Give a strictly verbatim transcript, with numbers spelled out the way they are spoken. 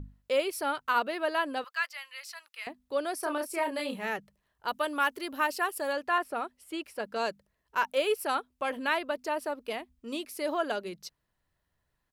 एहिसँ आबयवला नवका जेनरेशनकेँ कोनो समस्या नहि हैत, अपन मातृभाषा सरलतासँ सीखि सकत आ एहिसँ पढ़नाय बच्चासबकेँ नीक सेहो लगैत छै।